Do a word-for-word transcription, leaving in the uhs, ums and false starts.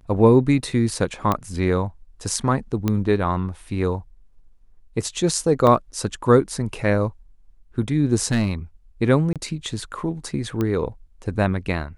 A woe be to such hot zeal, to smite the wounded on the field. It's just they got such groats and kale, who do the same. It only teaches cruelty's real to them again.